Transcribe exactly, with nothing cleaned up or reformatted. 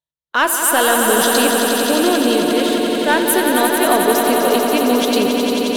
আস সালাম মসজিদ পুনঃনির্দেশ ফ্রান্সের নফে অবস্থিত একটি মসজিদ।